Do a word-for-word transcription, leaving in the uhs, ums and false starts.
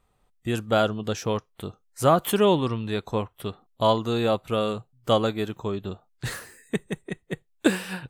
Bir bermuda şorttu. Zatürre olurum diye korktu. Aldığı yaprağı dala geri koydu.